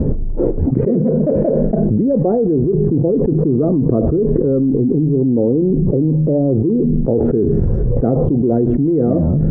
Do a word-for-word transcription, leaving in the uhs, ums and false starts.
Wir beide sitzen heute zusammen, Patrick, in unserem neuen N R W-Office. Dazu gleich mehr. Ja.